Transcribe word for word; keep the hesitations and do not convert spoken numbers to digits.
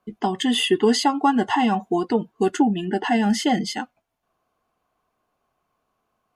导致许多相关的太阳活动和著名的太阳现象。